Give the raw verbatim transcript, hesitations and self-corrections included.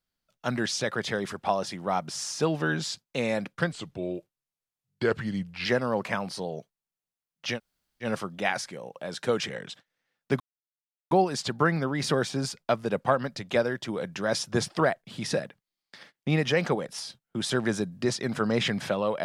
Undersecretary for Policy Rob Silvers, and Principal Deputy General Counsel Jen- Jennifer Gaskill as co-chairs. The goal is to bring the resources of the department together to address this threat, he said. Nina Jankowicz, who served as a disinformation fellow